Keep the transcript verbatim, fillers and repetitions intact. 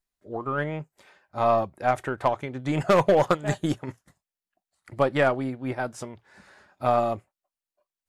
ordering uh, after talking to Dino on the. Um, but yeah, we we had some uh,